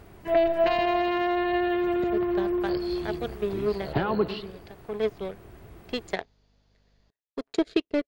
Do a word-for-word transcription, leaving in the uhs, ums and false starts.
Teacher. উচ্চশিক্ষায়